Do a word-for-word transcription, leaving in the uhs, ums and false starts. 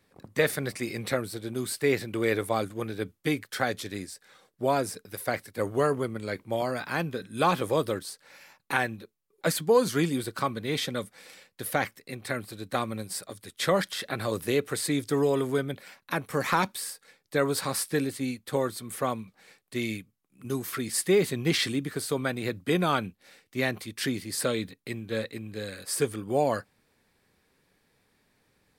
Definitely, in terms of the new state and the way it evolved, one of the big tragedies was the fact that there were women like Maura and a lot of others. And I suppose really it was a combination of the fact in terms of the dominance of the church and how they perceived the role of women, and perhaps there was hostility towards them from the new Free State initially, because so many had been on the anti-treaty side in the in the Civil War.